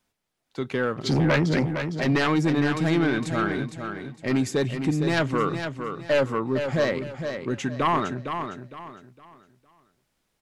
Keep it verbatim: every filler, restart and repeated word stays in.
Took care of him. Amazing, amazing. And now he's an and entertainment he's an attorney. attorney. And he said he and can he said never, he never, ever repay, repay Richard Donner. Richard Donner.